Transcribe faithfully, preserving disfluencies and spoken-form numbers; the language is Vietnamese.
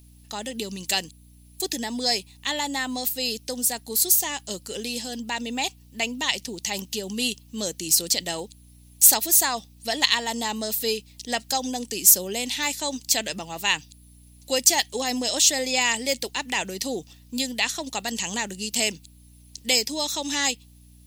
có được điều mình cần. Phút thứ năm mươi, Alana Murphy tung ra cú sút xa ở cự ly hơn ba mươi mét, đánh bại thủ thành Kiều My mở tỷ số trận đấu. sáu phút sau, vẫn là Alana Murphy lập công nâng tỷ số lên hai không cho đội bóng áo vàng. Cuối trận, u hai mươi Australia liên tục áp đảo đối thủ nhưng đã không có bàn thắng nào được ghi thêm. Để thua không hai,